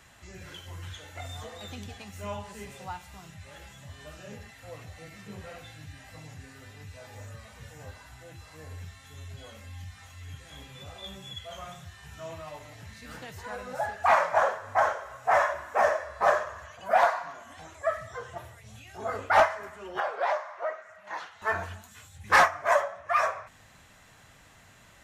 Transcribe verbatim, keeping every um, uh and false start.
I think he thinks this is the last one. She was going to start on the sixth.